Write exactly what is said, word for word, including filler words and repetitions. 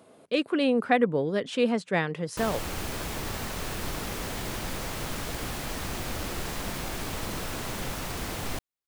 Equally incredible that she has drowned herself.